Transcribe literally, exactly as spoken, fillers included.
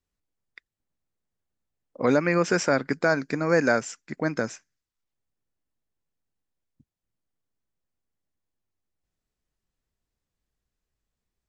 Hola amigo César, ¿qué tal? ¿Qué novelas? ¿Qué cuentas?